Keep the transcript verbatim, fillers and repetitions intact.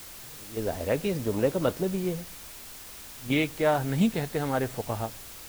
ये जाहिर है कि इस जुमले का मतलब ही ये है। ये क्या नहीं कहते हमारे फुक़हा